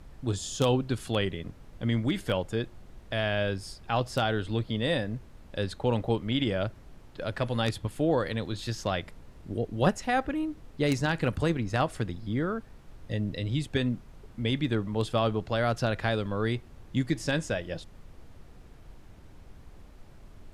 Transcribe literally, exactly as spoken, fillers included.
was so deflating. I mean, we felt it as outsiders looking in, as quote-unquote media, a couple nights before, and it was just like, what's happening? Yeah, he's not going to play, but he's out for the year, and and he's been maybe the most valuable player outside of Kyler Murray. You could sense that yesterday.